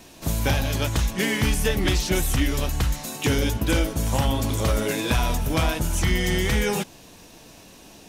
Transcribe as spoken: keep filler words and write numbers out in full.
Faire user mes chaussures que de prendre la voiture.